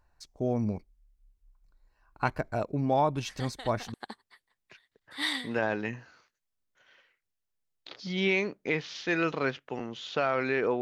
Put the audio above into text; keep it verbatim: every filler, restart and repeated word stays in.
como a, a, o modo de transporte. Dale. ¿Quién es el responsable o